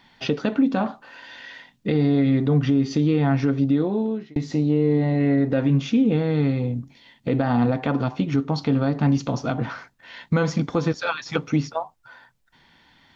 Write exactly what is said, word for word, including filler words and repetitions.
J'achèterai plus tard. Et donc j'ai essayé un jeu vidéo, j'ai essayé DaVinci et, et ben la carte graphique, je pense qu'elle va être indispensable. Même si le processeur est surpuissant.